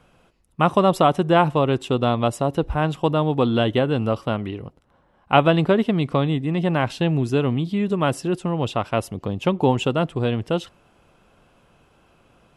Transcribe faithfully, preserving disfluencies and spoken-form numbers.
من خودم ساعت ده وارد شدم و ساعت پنج خودم رو با لگد انداختم بیرون. اولین کاری که میکنید اینه که نقشه موزه رو میگیرید و مسیرتون رو مشخص میکنید، چون گم شدن تو هرمیتاژ